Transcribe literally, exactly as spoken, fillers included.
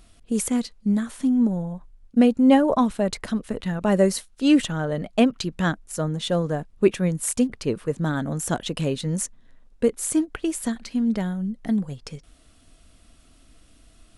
He said nothing more, made no offer to comfort her by those futile and empty pats on the shoulder which were instinctive with man on such occasions, but simply sat him down and waited.